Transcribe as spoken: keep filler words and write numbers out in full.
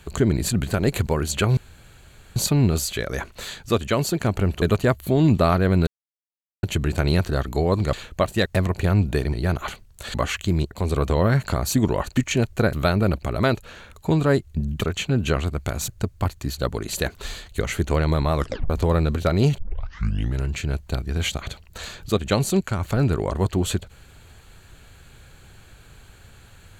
Prim-Ministru Britanniku Boris Johnson Australia. Zoti Johnson kan premturat Japun dārjevena Britannia tillärgående partiak European Derim janar. Bashkimi konservatore ka siguruar tyqinëtre vende në parlament kundra i drejtshë gjashtëdhjetë e pesë të Partisë Laboriste. Kjo është fitoria më e madhe konservatore në Britani në nineteen eighty-seven. Zoti Johnson ka falenderuar votuesit